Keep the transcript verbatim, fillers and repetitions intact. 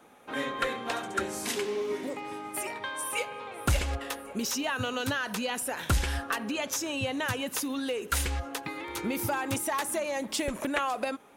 Mishia no no na diasa ade chin ye na ye too late me fa ni sa say en chimp na obem